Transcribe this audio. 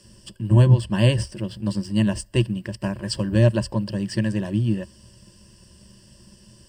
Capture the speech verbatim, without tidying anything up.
Nuevos maestros nos enseñan las técnicas para resolver las contradicciones de la vida.